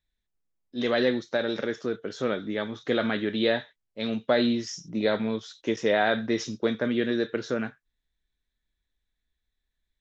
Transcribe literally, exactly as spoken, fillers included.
le vaya a gustar al resto de personas. Digamos que la mayoría en un país, digamos que sea de cincuenta millones de personas,